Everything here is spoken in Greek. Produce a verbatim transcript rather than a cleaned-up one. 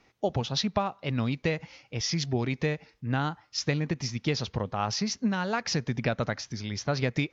Όπως σας είπα, εννοείται εσείς μπορείτε να στέλνετε τις δικές σας προτάσεις, να αλλάξετε την κατάταξη της λίστας, γιατί